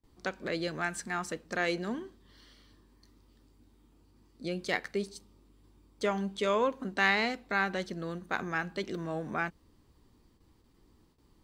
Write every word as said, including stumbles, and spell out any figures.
tắc đây dương ban ngao sạch tray núng dương chạc tí trong chốt con té pra ta chỉ nôn bạ màn tích là màu bàn